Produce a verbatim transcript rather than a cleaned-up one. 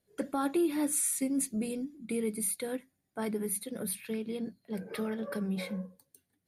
The party has since been deregistered by the Western Australian Electoral Commission.